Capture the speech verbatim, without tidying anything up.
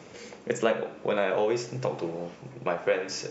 it's like when I always talk to my friends